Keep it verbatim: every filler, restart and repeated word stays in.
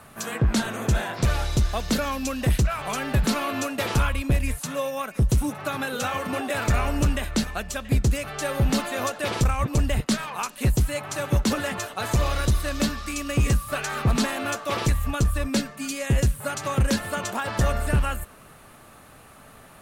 अब ब्राउन मुंडे अंडरग्राउंड मुंडे, गाड़ी मेरी स्लो और फूकता मैं लाउड मुंडे, राउंड मुंडे जब भी देखते वो मुझे होते प्राउड मुंडे, आंखें सेकते वो खुले, शोहरत से मिलती नहीं इज्जत, मेहनत और किस्मत से मिलती है इज्जत और इज्जत भाई बहुत ज्यादा।